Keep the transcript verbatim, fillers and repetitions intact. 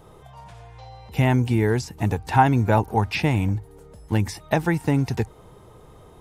Cam gears and a timing belt or chain links everything to the